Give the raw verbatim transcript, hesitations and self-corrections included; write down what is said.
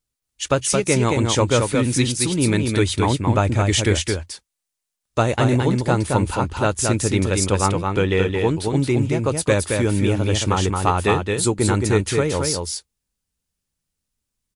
Spaziergänger und Jogger fühlen sich zunehmend durch Mountainbiker gestört. Bei einem Rundgang vom Parkplatz hinter dem Restaurant Bölle rund um den Herrgottsberg führen mehrere schmale Pfade, sogenannte Trails.